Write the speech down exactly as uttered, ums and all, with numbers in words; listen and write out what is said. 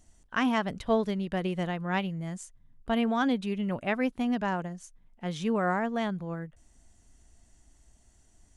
I haven't told anybody that I'm writing this, but I wanted you to know everything about us, as you are our landlord.